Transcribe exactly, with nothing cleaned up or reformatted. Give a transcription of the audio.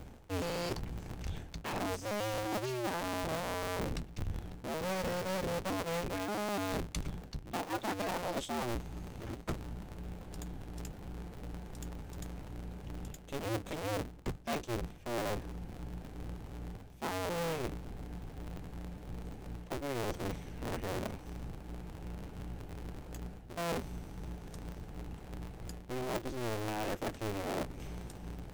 Can you, can you, thank you for finally agreeing with me. Right here we go. Um, you know what, it doesn't even matter if I clean it up.